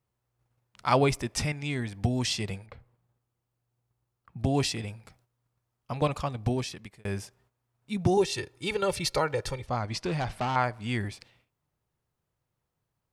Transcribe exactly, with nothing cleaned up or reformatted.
I wasted ten years bullshitting. Bullshitting. I'm going to call it bullshit because you bullshit. Even though if you started at twenty-five, you still have five years.